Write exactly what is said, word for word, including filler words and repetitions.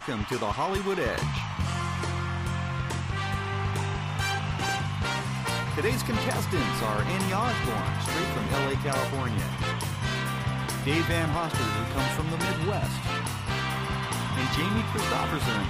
Welcome to the Hollywood Edge. Today's contestants are Annie Osborne, straight from L A, California. Dave Van Hoster, who comes from the Midwest. And Jamie Christopherson,